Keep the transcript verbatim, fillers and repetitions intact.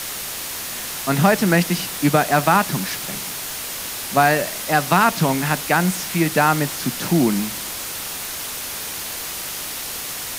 Und heute möchte ich über Erwartung sprechen, weil Erwartung hat ganz viel damit zu tun,